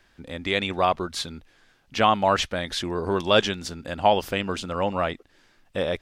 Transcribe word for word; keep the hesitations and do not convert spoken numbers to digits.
and Danny Roberts and John Marshbanks, who are, who are legends and, and Hall of Famers in their own right at